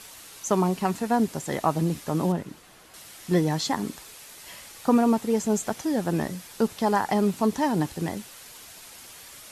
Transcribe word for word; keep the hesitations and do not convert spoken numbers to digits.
som man kan förvänta sig av en nittonåring. Blir jag känd? Kommer de att resa en staty över mig? Uppkalla en fontän efter mig?